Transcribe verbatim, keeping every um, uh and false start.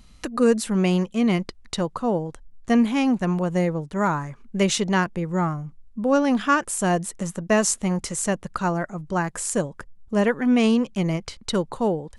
The goods remain in it till cold, then hang them where they will dry. They should not be wrung. Boiling hot suds is the best thing to set the color of black silk. Let it remain in it till cold.